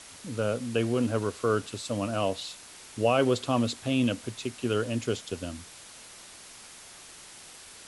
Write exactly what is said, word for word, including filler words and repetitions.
that they wouldn't have referred to someone else. Why was Thomas Paine a particular interest to them?